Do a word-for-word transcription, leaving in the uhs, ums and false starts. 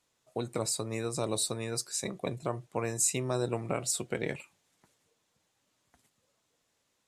ultrasonidos a los sonidos que se encuentran por encima del umbral superior.